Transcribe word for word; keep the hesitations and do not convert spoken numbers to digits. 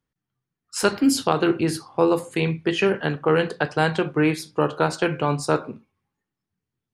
Sutton's father is Hall of Fame pitcher and current Atlanta Braves broadcaster Don Sutton.